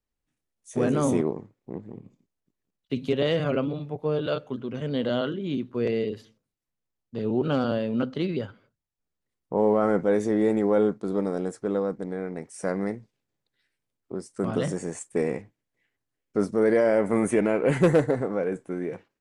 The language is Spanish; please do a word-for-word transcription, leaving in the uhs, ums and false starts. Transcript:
Sí, sí, sí. Bueno, Ujú. si quieres, hablamos un poco de la cultura general y pues de una, de una trivia. Oh, va, me parece bien. Igual, pues bueno, de la escuela va a tener un examen. Justo ¿Vale? entonces, este, pues podría funcionar para estudiar.